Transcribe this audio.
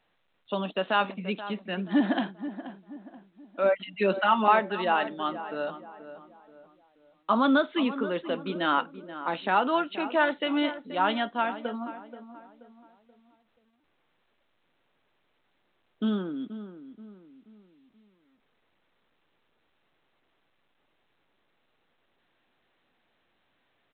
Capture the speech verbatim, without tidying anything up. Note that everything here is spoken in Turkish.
Sonuçta sen fizikçisin. Öyle diyorsan vardır yani mantığı. Ama nasıl yıkılırsa bina, aşağı doğru çökerse mi, yan yatarsa mı? Hmm.